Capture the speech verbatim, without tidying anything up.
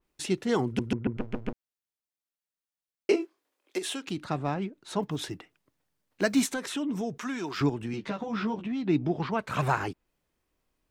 société en deux et, et ceux qui travaillent sans posséder. La distinction ne vaut plus aujourd'hui, car aujourd'hui les bourgeois travaillent.